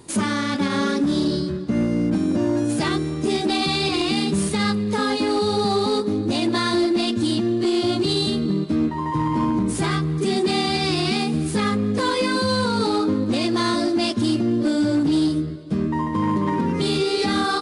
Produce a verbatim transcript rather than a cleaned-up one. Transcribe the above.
사랑이 싹 트네 싹 터요 내 마음의 기쁨이 싹 트네 싹 터요 내 마음의 기쁨이